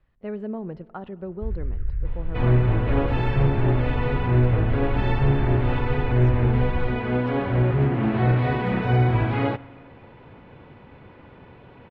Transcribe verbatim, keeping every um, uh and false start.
There was a moment of utter bewilderment before her mind.